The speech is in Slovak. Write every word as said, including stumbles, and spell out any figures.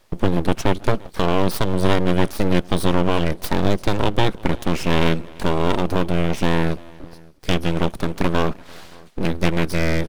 úplne do čerta. Samozrejme vedci nepozorovali celý ten obeh, pretože odhadujú, že jeden rok tam trvá niekde medzi